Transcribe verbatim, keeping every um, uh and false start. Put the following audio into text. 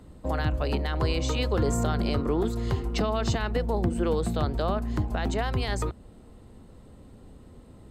هنرهای نمایشی گلستان امروز چهارشنبه با حضور استاندار و جمعی از